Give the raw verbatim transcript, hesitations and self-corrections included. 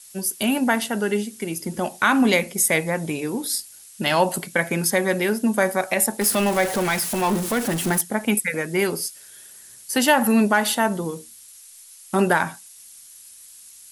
os embaixadores de Cristo. Então, a mulher que serve a Deus, né? Óbvio que para quem não serve a Deus, não vai, essa pessoa não vai tomar isso como algo importante, mas para quem serve a Deus, você já viu um embaixador andar?